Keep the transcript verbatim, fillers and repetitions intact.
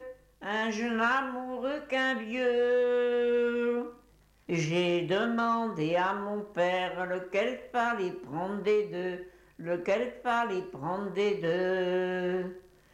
un jeune amoureux qu'un vieux. J'ai demandé à mon père lequel fallait prendre des deux, lequel fallait prendre des deux.